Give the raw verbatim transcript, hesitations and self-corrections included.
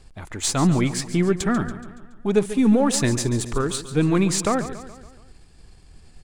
After some weeks, he returned, with a few more cents in his purse than when he started.